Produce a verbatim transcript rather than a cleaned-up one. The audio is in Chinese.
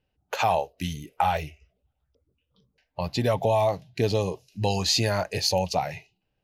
靠比爱。哦，这条歌叫做无声的所在。